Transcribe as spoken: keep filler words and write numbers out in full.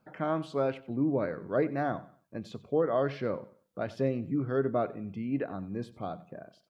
dot com slash Blue Wire right now and support our show by saying you heard about Indeed on this podcast.